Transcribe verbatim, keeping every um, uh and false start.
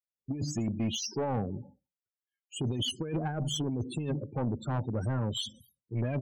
with thee, be strong. So they spread Absalom a tent upon the top of the house, and